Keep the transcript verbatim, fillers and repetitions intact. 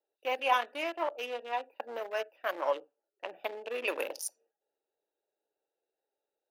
Geiriadur o eiriau Cernyweg Canol gan Henry Lewis.